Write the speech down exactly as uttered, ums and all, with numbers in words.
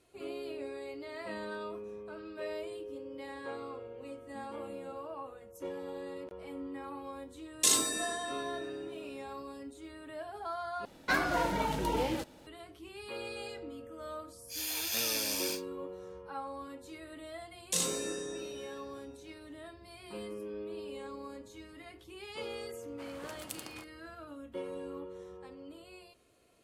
Here and now, I'm breaking down without your touch. And I want you to love me, I want you to hold me, to keep me close to you. I want you to need me, I want you to miss me, I want you to kiss me like you do.